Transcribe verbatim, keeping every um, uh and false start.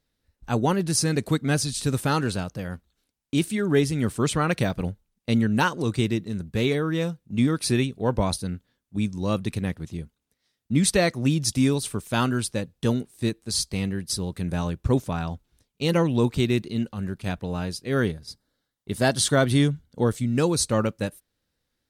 I wanted to send a quick message to the founders out there. If you're raising your first round of capital and you're not located in the Bay Area, New York City, or Boston, we'd love to connect with you. NewStack leads deals for founders that don't fit the standard Silicon Valley profile and are located in undercapitalized areas. If that describes you, or if you know a startup that